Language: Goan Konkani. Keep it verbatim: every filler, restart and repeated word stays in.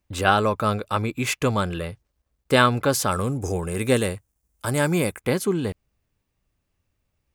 ज्या लोकांक आमी इश्ट मानले ते आमकां सांडून भोंवडेर गेले आनी आमी एकटेच उरले.